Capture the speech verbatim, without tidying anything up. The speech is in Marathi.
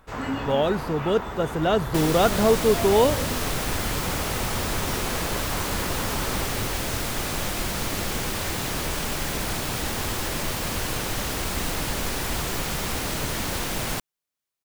बॉल सोबत कसला जोरात धावतो तो.